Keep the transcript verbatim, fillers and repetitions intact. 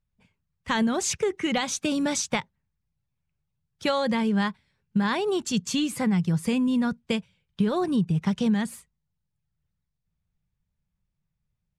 楽しく暮らしていました。兄弟は毎日小さな漁船に乗って漁に出かけます。